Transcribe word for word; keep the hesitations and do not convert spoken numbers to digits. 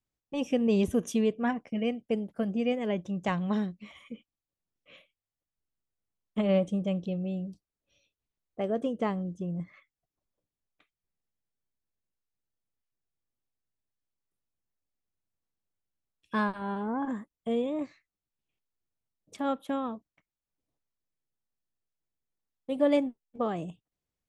นี่คือหนีสุดชีวิตมากคือเล่นเป็นคนที่เล่นอะไรจริงจังมากเออจริงจังเกมมิ่งแต่ก็จริงจังจริงๆนะอ๋อเอ๊ะชอบชอบนี่ก็เล่นบ่อย